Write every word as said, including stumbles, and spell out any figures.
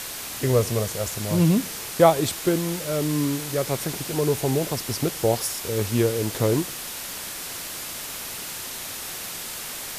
Irgendwann ist immer das erste Mal. Mhm. Ja, ich bin ähm, ja tatsächlich immer nur von Montags bis Mittwochs äh, hier in Köln.